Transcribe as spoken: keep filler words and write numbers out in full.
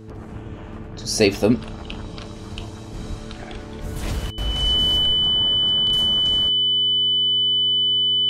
to save them.